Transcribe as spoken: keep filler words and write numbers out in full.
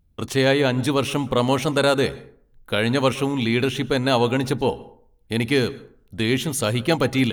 തുടർച്ചയായി അഞ്ച് വർഷം പ്രമോഷൻ തരാതെ കഴിഞ്ഞ വർഷവും ലീഡർഷിപ്പ് എന്നെ അവഗണിച്ചപ്പോ എനിക്ക് ദേഷ്യം സഹിക്കാൻ പറ്റിയില്ല.